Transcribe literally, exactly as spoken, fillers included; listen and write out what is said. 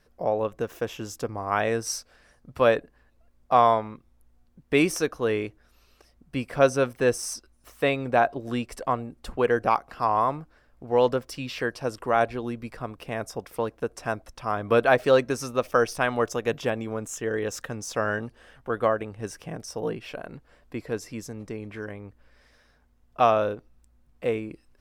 all of the fish's demise. But um, basically, because of this thing that leaked on twitter dot com, World of T-Shirts has gradually become canceled for like the tenth time. But I feel like this is the first time where it's like a genuine serious concern regarding his cancellation, because he's endangering uh, a